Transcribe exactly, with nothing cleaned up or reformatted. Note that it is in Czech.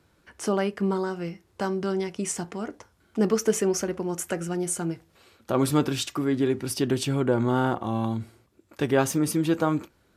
Co Lake Malawi? Tam byl nějaký support? Nebo jste si museli pomoct takzvaně sami? Tam už jsme trošičku věděli prostě do čeho jdeme a tak já si myslím, že tam